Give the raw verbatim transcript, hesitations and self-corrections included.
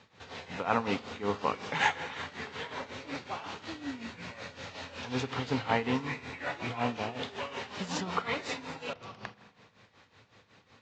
But I don't really give a fuck. And there's a person hiding behind that. This is so crazy.